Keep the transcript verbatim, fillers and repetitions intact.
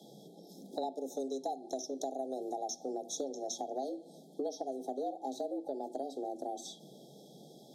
La profunditat de soterrament de les connexions de servei no serà inferior a zero coma tres metres.